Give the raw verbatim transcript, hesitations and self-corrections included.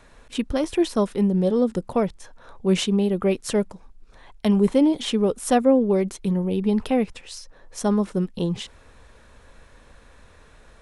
She placed herself in the middle of the court, where she made a great circle, and within it she wrote several words in Arabian characters, some of them ancient.